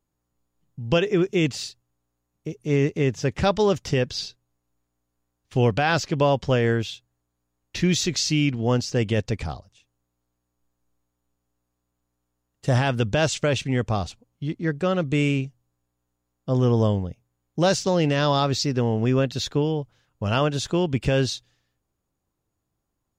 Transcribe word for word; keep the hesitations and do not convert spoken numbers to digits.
but it, it's it, it's a couple of tips for basketball players to succeed once they get to college, to have the best freshman year possible. You're going to be a little lonely. Less lonely now, obviously, than when we went to school, when I went to school, because